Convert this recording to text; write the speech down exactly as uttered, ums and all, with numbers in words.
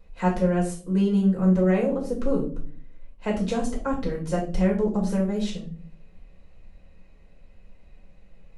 Hatteras, leaning on the rail of the poop, had just uttered that terrible observation.